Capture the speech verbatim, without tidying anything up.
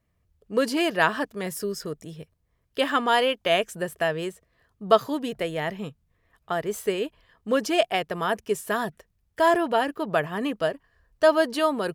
مجھے راحت محسوس ہوتی ہے کہ ہمارے ٹیکس دستاویز بخوبی تیار ہیں، اور اس سے مجھے اعتماد کے ساتھ کاروبار کو بڑھانے پر توجہ مرکوز